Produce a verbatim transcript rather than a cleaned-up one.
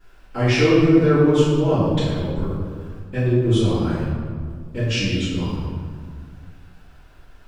I showed him there was one to help her, and it was I, and she is gone.